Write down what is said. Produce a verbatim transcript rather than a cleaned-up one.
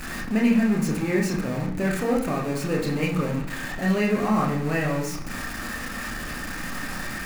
Many hundreds of years ago, their forefathers lived in England and later on in Wales.